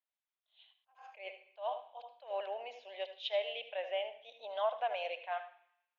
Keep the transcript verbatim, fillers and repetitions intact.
Ha scritto otto volumi sugli uccelli presenti in Nord America.